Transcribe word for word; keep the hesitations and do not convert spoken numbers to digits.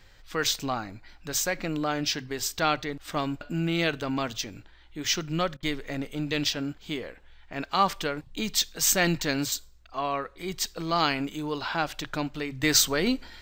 first line. The second line should be started from near the margin. You should not give any indentation here. And after each sentence or each line, you will have to complete this way.